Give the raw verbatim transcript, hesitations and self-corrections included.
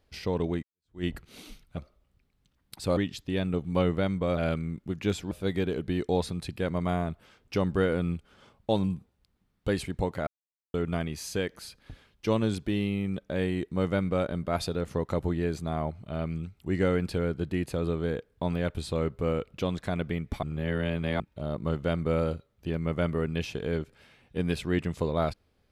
shorter week this week. Uh, so I reached the end of Movember. Um, we've just figured it would be awesome to get my man John Britton on Basically Podcast episode ninety-six. John has been a Movember ambassador for a couple years now. Um, we go into the details of it on the episode, but John's kind of been pioneering a uh, Movember, the Movember initiative in this region for the last